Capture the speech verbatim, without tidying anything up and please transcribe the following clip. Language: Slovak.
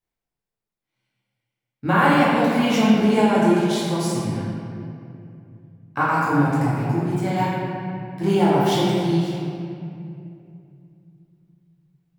Mária pod krížom prijala dedičstvo syna. A ako matka vykupiteľa prijala všetkých